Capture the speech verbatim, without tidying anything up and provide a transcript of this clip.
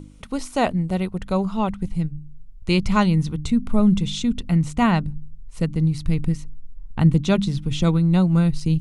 It was certain that it would go hard with him. The Italians were too prone to shoot and stab, said the newspapers, and the judges were showing no mercy.